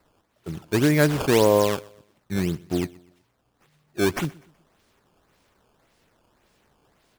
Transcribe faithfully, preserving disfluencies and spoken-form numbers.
嗯，也就应该是说，你不，我是